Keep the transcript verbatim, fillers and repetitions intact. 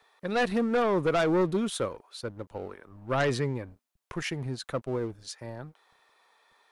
"And let him know that I will do so," said Napoleon, rising and pushing his cup away with his hand.